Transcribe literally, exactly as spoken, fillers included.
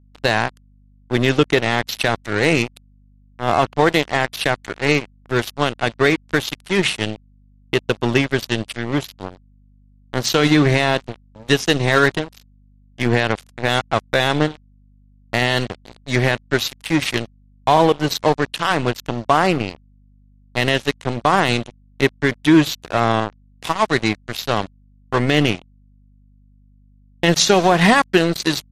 that when you look at Acts chapter eight, uh, according to Acts chapter eight, verse one, a great persecution hit the believers in Jerusalem. And so you had disinheritance, you had a, fa- a famine, and you had persecution. All of this over time was combining. And as it combined, it produced uh, poverty for some, for many. And so what happens is